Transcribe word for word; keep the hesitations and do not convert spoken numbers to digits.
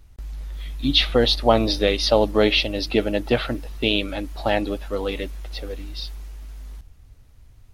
Each First Wednesday celebration is given a different theme and planned with related activities.